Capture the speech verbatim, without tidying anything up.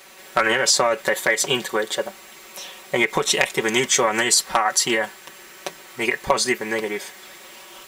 On the other side they face into each other. And you put your active and neutral on these parts here. You get positive and negative.